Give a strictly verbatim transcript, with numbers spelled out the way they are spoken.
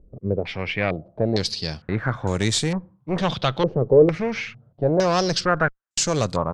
με τα social. Τελείως τυχαία. Είχα χωρίσει, είχα οκτακόσιους ακόλουθους και λέω Άλεξ πρέπει να τα γράψεις όλα τώρα.